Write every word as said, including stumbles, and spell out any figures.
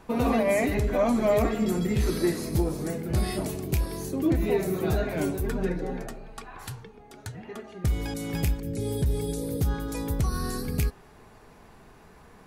É, imagina um bicho desse gosmento no chão. Super fofo.